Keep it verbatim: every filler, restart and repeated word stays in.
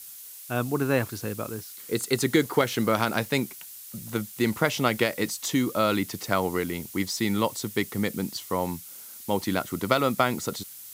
Um, what do they have to say about this? It's it's a good question, Burhan. I think the the impression I get, it's too early to tell, really. We've seen lots of big commitments from multilateral development banks, such as